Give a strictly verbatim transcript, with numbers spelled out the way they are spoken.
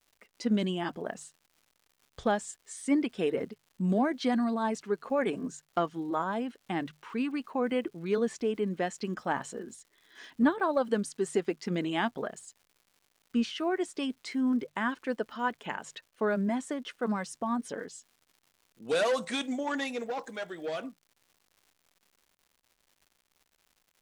to Minneapolis, plus syndicated, more generalized recordings of live and pre-recorded real estate investing classes, not all of them specific to Minneapolis. Be sure to stay tuned after the podcast for a message from our sponsors. Well, good morning and welcome, everyone.